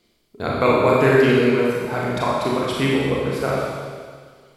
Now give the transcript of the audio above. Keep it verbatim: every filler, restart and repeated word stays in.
about what they're dealing with and having talked to a bunch of people about this stuff.